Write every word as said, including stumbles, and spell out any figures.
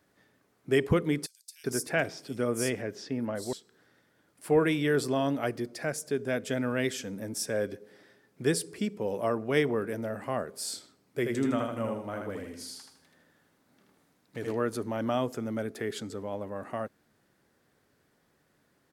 They put me to the test, though they had seen my works. Forty years long I detested that generation and said, this people are wayward in their hearts. They, they do, do not know my ways. May the words of my mouth and the meditations of all of our hearts